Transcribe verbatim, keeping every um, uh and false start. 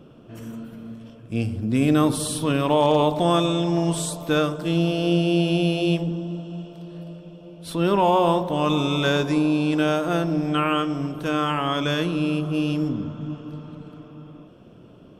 اهدنا الصراط المستقيم صراط الذين أنعمت عليهم